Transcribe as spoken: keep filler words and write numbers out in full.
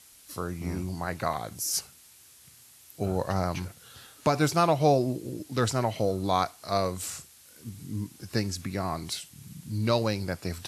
for you, mm. my gods. Or, um, but there's not a whole, there's not a whole lot of things beyond knowing that they've